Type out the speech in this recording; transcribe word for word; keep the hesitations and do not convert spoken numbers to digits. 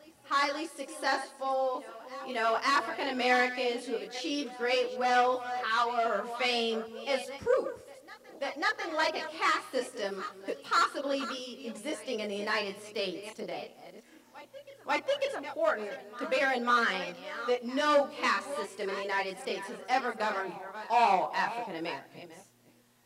highly successful, you know, African Americans who have achieved great wealth, power, or fame as proof that nothing like a caste system could possibly be existing in the United States today. Well, I think it's important to bear in mind that no caste system in the United States has ever governed all African Americans.